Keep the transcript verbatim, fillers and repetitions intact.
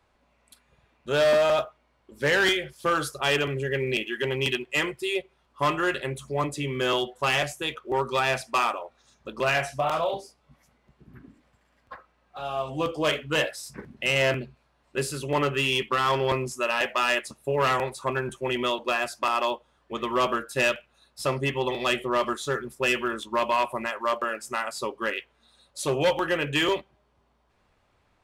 The very first items you're going to need. You're going to need an empty one hundred twenty mil plastic or glass bottle. The glass bottles uh, look like this. And this is one of the brown ones that I buy. It's a four ounce, one hundred twenty mil glass bottle with a rubber tip. Some people don't like the rubber. Certain flavors rub off on that rubber and it's not so great. So what we're going to do